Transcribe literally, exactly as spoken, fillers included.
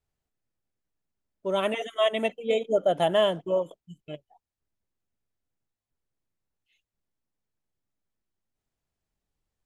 पुराने जमाने में तो यही होता था ना तो।